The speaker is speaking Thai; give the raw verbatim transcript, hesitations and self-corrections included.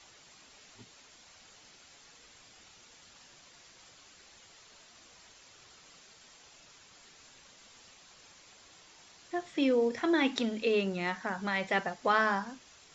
ถ้าฟิลถ้ามายกินเองเนี้ยค่ะมายจะแบบว่า